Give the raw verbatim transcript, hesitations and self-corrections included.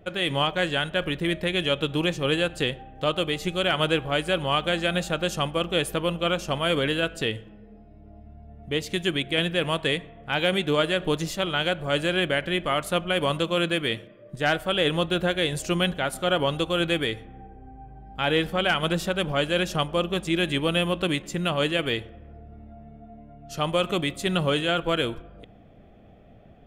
এই মহাকাশযানটা পৃথিবী থেকে যত দূরে সরে যাচ্ছে তত বেশি করে আমাদের ভয়েজার মহাকাশযানের সাথে সম্পর্ক স্থাপন করার সময় বেড়ে যাচ্ছে। বেশ কিছু বিজ্ঞানীদের মতে আগামী দু হাজার পঁচিশ সাল নাগাদ ভয়েজারের ব্যাটারি পাওয়ার সাপ্লাই বন্ধ করে দেবে, যার ফলে এর মধ্যে থাকা ইনস্ট্রুমেন্ট কাজ করা বন্ধ করে দেবে। আর এর ফলে আমাদের সাথে ভয়েজারের সম্পর্ক চিরজীবনের মতো বিচ্ছিন্ন হয়ে যাবে। সম্পর্ক বিচ্ছিন্ন হয়ে যাওয়ার পরেও